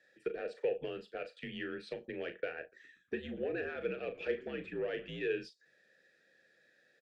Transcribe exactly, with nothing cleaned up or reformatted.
the past twelve months, past two years, something like that, that you want to have an, a pipeline to your ideas